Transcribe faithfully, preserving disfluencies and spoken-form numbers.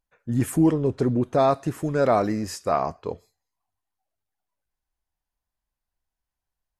Gli furono tributati funerali di stato.